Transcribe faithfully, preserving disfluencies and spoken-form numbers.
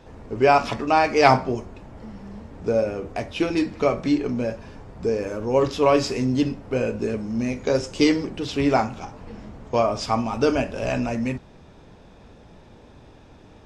We are Katunayak Airport. The actually the Rolls-Royce engine uh, the makers came to Sri Lanka for some other matter, and I met